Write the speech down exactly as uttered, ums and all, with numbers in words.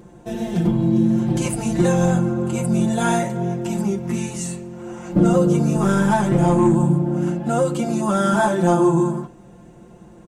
Give me love, give me light, give me peace. No, give me wahala, no, give me wahala.